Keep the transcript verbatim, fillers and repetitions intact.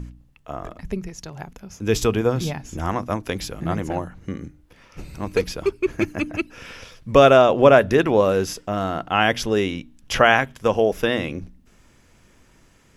Uh, I think they still have those. They still do those? Yes. No, I don't, I don't think so. I Not anymore. So. I don't think so. But uh, what I did was uh, I actually tracked the whole thing